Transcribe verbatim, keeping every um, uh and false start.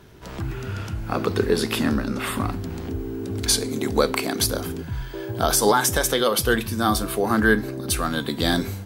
uh, but there is a camera in the front, so you can do webcam stuff. Uh, so the last test I got was thirty-two thousand four hundred. Let's run it again.